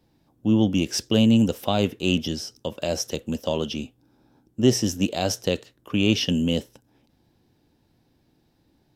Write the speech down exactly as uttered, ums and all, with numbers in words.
we will be explaining the five ages of Aztec mythology. This is the Aztec creation myth.